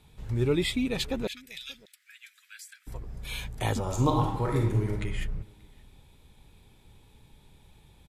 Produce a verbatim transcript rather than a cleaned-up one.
Miről is híres, kedves? Megyünk a Veszterfalu. Ez az, na akkor induljunk is.